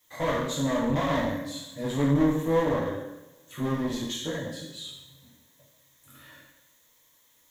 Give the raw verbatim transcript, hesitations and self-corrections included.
hearts and our minds as we move forward through these experiences.